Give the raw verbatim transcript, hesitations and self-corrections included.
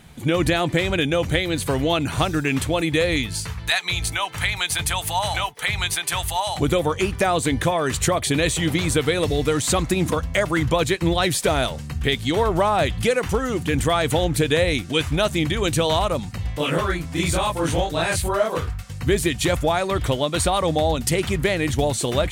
No down payment and no payments for one hundred twenty days. That means no payments until fall. No payments until fall. With over eight thousand cars, trucks, and S U Vs available, there's something for every budget and lifestyle. Pick your ride, get approved, and drive home today with nothing due until autumn. But hurry, these offers won't last forever. Visit Jeff Weiler Columbus Auto Mall and take advantage while select